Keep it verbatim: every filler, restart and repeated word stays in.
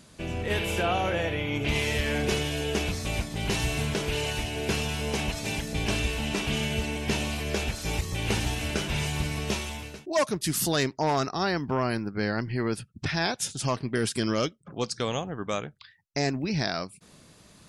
It's already here. Welcome to Flame On. I am Brian the Bear. I'm here with Pat, the Talking Bearskin Rug. What's going on, everybody? And we have